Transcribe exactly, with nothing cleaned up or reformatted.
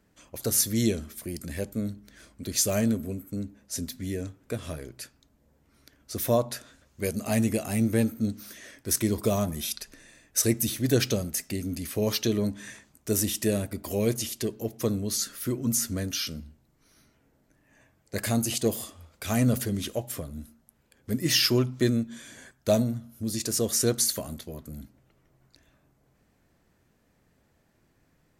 auf dass wir Frieden hätten, und durch seine Wunden sind wir geheilt. Sofort werden einige einwenden, das geht doch gar nicht. Es regt sich Widerstand gegen die Vorstellung, dass sich der Gekreuzigte opfern muss für uns Menschen. Da kann sich doch keiner für mich opfern. Wenn ich schuld bin, dann muss ich das auch selbst verantworten.